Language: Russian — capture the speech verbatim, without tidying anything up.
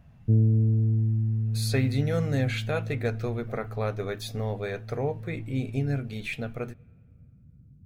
Соединенные Штаты готовы прокладывать новые тропы и энергично продвигаться.